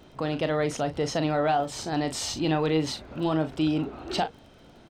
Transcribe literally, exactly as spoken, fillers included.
going to get a race like this anywhere else, and it's, you know, it is one of the cha-